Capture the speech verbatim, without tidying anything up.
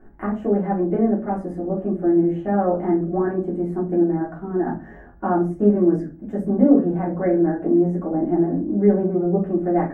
actually having been in the process of looking for a new show and wanting to do something Americana, um, Stephen was just knew he had great American musical in him, and really we were looking for that